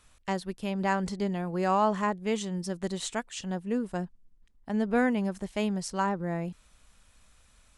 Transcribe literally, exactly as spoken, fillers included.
As we came down to dinner, we all had visions of the destruction of Louvre and the burning of the famous library.